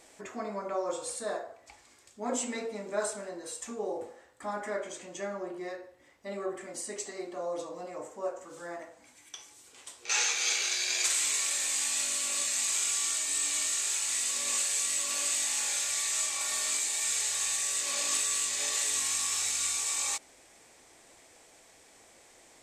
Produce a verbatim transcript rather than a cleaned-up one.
for twenty-one dollars a set. Once you make the investment in this tool, contractors can generally get anywhere between six to eight dollars a lineal foot for granite.